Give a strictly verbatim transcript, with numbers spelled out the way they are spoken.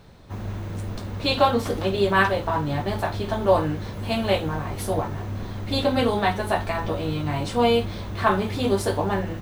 พี่ก็รู้สึกไม่ดีมากเลยตอนนี้เนื่องจากที่ต้องโดนเพ่งเล็งมาหลายส่วนพี่ก็ไม่รู้แม็กจะจัดการตัวเองยังไงช่วยทำให้พี่รู้สึกว่ามัน